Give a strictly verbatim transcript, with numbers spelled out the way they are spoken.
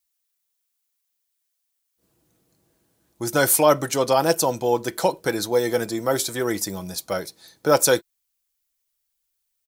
With no flybridge or dinette on board, the cockpit is where you're going to do most of your eating on this boat, but that's okay.